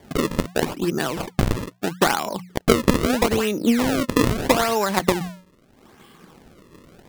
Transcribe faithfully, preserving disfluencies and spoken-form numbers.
email. Well, anybody know Pro or have been